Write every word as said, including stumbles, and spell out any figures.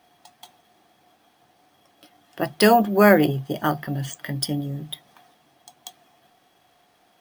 But don't worry, the alchemist continued.